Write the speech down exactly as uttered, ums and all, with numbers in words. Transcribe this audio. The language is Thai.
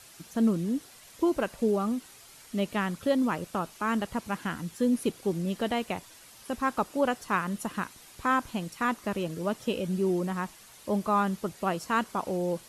สนุนผู้ประท้วงในการเคลื่อนไหวต่อต้านรัฐประหารซึ่งสิบกลุ่มนี้ก็ได้แก่สภากอบกู้รัฐฉานสหภาพแห่งชาติกะเหรี่ยงหรือว่า เค เอ็น ยู นะคะองค์กรปลดปล่อยชาติปาโอ